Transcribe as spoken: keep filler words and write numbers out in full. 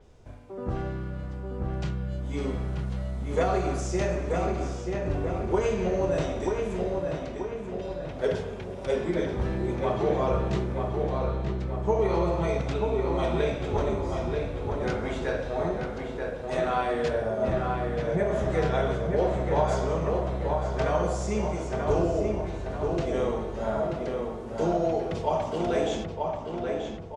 You, you value certain value certain value way more than you did. Way more than you did. Way more than you did. Like we like with my whole heart, with my whole heart. Probably I was my probably on my late twenties, my late twenties. I reached that point. I reached that point. And I uh, and I uh, never forget. I was walking Barcelona, and I was seeing this door, you know, uh, you know, door articulation, articulation.